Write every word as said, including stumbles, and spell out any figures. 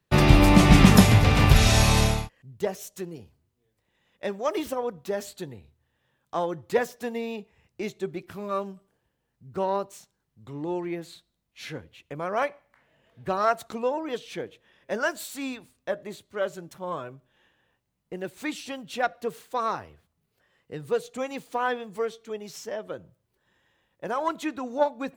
Destiny. And what is our destiny? Our destiny is to become God's glorious church. Am I right? God's glorious church. And let's see at this present time in Ephesians chapter five, in verse twenty-five and verse twenty-seven. And I want you to walk with